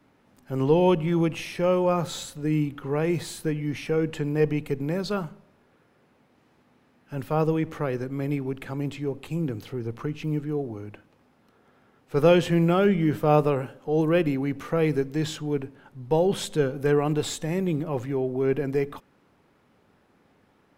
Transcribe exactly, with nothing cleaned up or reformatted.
And Lord, you would show us the grace that you showed to Nebuchadnezzar. And Father, we pray that many would come into your kingdom through the preaching of your word. For those who know you, Father, already, we pray that this would bolster their understanding of your word and their